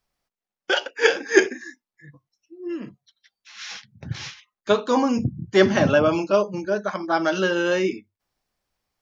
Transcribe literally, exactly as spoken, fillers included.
ก็ก็มึงเตรียมแผนอะไรไว้มึงก็มึงก็ทำตามนั้นเลย